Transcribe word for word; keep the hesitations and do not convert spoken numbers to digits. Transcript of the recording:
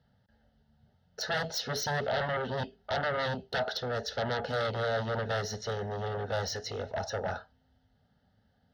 Twits receive honorary, honorary doctorates from Acadia University and the University of Ottawa.